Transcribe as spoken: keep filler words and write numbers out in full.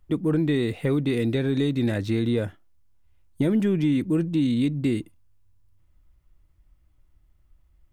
ɓurde heewde e nder leydi Najeriya. Ñamduuji ɓurɗi yiɗde